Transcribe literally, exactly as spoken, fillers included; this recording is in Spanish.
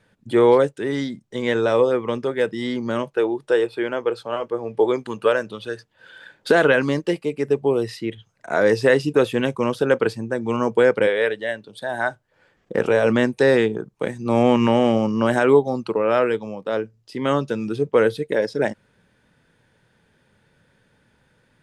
Yo estoy en el lado de pronto que a ti menos te gusta. Yo soy una persona pues un poco impuntual, entonces, o sea, realmente es que, ¿qué te puedo decir? A veces hay situaciones que uno se le presentan que uno no puede prever ya, entonces, ajá, eh, realmente pues no, no, no es algo controlable como tal. Sí me lo entiendo, entonces por eso es que a veces la